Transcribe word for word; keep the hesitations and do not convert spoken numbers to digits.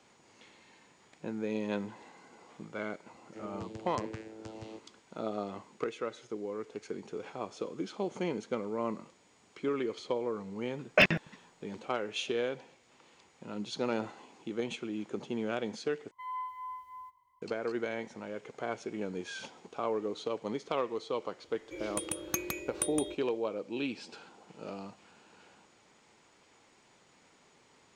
and then that uh, pump uh, pressurizes the water, takes it into the house. So this whole thing is going to run purely of solar and wind, the entire shed, and I'm just going to eventually continue adding circuits. The battery banks, and I add capacity, and this tower goes up. When this tower goes up, I expect to have a full kilowatt at least. Uh,